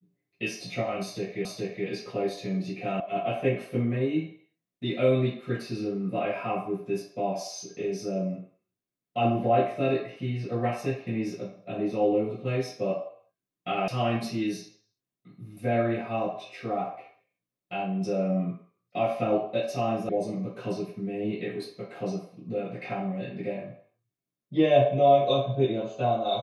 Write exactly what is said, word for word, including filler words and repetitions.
is to try and stick it stick it as close to him as you can. I I think for me, the only criticism that I have with this boss is um, I like that it, he's erratic and he's uh, and he's all over the place, but uh, at times he is very hard to track, and um, I felt at times that wasn't because of me; it was because of the the camera in the game. Yeah, no, I, I completely understand that.